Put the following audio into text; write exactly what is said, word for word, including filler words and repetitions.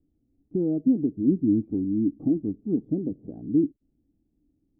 这并不仅仅属于孔子自身的权利。